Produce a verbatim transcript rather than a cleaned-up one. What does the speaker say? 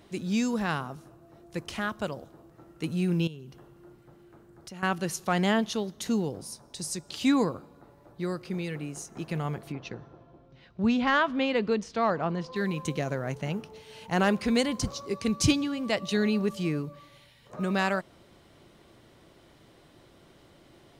that you have the capital that you need to have the financial tools to secure your community's economic future. We have made a good start on this journey together, I think, and I'm committed to continuing that journey with you, no matter